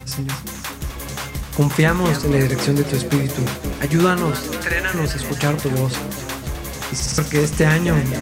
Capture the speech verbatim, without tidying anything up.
Señor. Confiamos en la dirección de tu Espíritu. Ayúdanos, entrénanos a escuchar tu voz. Y porque este año